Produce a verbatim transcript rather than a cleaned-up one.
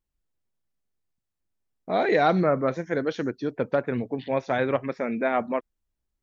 اه يا عم، بسافر يا باشا بالتويوتا بتاعتي لما اكون في مصر عايز اروح مثلا دهب،